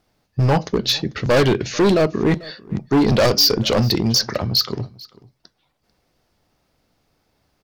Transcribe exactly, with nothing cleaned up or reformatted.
In Northwich, he provided a free library and re-endowed Sir John Deane's Grammar School.